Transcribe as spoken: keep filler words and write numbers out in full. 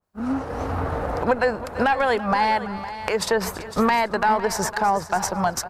Not really mad, it's just mad that all this is caused by someone's